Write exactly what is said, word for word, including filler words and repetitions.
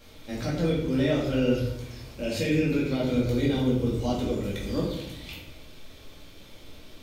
கட்டமைப்புகளை அவர்கள் செய்திருக்கிறார்கள் என்பதை நாம் இப்போது பார்த்துக் கொண்டிருக்கிறோம்.